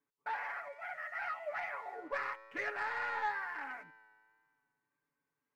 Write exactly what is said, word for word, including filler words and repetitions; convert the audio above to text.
Killing!